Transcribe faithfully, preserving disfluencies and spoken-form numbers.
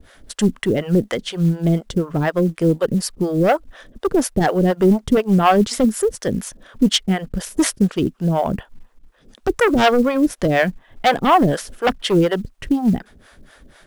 stoop to admit that she meant to rival Gilbert in schoolwork, because that would have been to acknowledge his existence, which Anne persistently ignored. But the rivalry was there, and honours fluctuated between them.